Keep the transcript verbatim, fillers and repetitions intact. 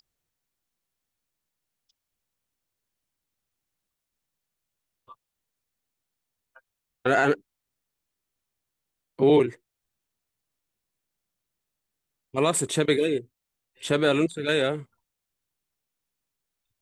انا انا قول. خلاص تشابي جاي. تشابي الونسو جاي اه.